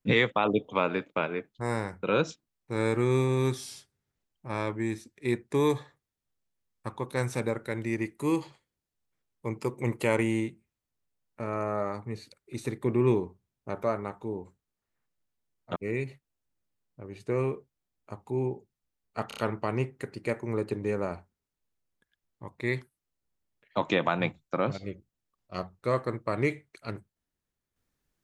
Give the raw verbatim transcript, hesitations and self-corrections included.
Iya, valid, valid, valid. Nah, Terus, terus habis itu aku akan sadarkan diriku untuk mencari eh, mis- istriku dulu atau anakku. Oke, habis itu aku akan panik ketika aku ngeliat jendela. Oke, oke, panik. Terus, panik. Aku akan panik an-